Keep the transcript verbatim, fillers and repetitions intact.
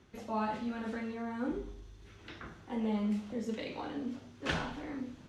spot if you want to bring your own. And then there's a big one in the bathroom.